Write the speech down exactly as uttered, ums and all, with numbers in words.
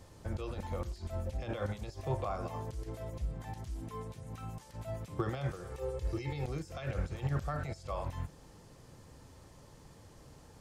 and building codes, and our municipal bylaw. Remember, leaving loose items in your parking stall